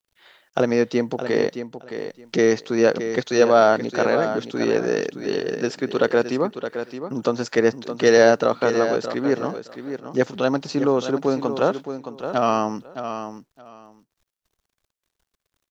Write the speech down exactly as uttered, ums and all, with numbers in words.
al medio tiempo que, tiempo que, que, estudia, que estudiaba que mi carrera. Yo estudié de, de, de escritura creativa, entonces quería, entonces quería trabajar en algo de escribir, ¿no? Y afortunadamente sí lo, sí lo pude encontrar. Um, um,